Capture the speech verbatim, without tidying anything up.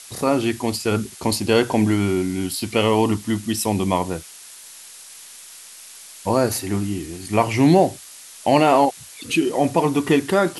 Ça, j'ai considéré, considéré comme le, le super-héros le plus puissant de Marvel. Ouais, c'est le- largement. On a, on, tu- on parle de quelqu'un